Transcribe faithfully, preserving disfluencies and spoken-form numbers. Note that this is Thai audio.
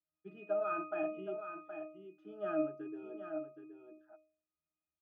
วิธีตั้งร้านแปดที่ตั้งร้านแปดที่ที่งานมันจะเดินที่งานมันจะเดินครับ